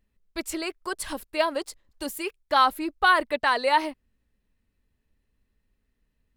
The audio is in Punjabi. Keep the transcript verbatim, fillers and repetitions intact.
ਪਿਛਲੇ ਕੁੱਝ ਹਫ਼ਤਿਆਂ ਵਿੱਚ ਤੁਸੀਂ ਕਾਫ਼ੀ ਭਾਰ ਘਟਾ ਲਿਆ ਹੈ!